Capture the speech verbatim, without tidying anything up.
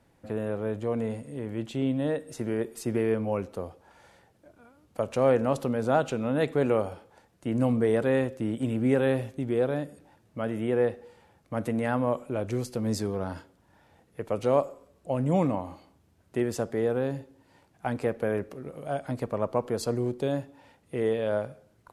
Anche nelle regioni vicine si beve, si beve molto, perciò il nostro messaggio non è quello di non bere, di inibire di bere, ma di dire manteniamo la giusta misura. E perciò ognuno deve sapere, anche per, il, anche per la propria salute, e,